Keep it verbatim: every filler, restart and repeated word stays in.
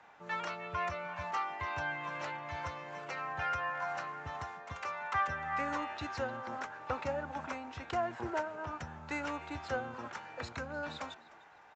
T'es où, petite sœur? Dans quel Brooklyn, chez quel fumeur? T'es où, petite sœur? Est-ce que son